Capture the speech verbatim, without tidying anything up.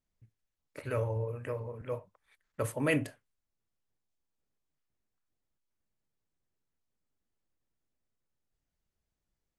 que lo, lo, lo, lo fomenta.